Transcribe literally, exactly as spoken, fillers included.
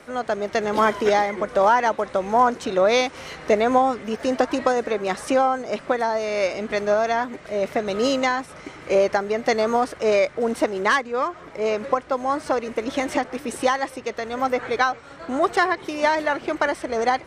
También tenemos actividades en Puerto Vara, Puerto Montt, Chiloé, tenemos distintos tipos de premiación, escuela de emprendedoras eh, femeninas, eh, también tenemos eh, un seminario eh, en Puerto Montt sobre inteligencia artificial, así que tenemos desplegado muchas actividades en la región para celebrar